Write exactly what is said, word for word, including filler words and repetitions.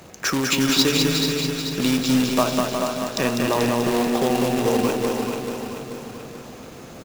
Chu Chi Sing, Li Jin Ban, and Lao Kuo Kong Robert.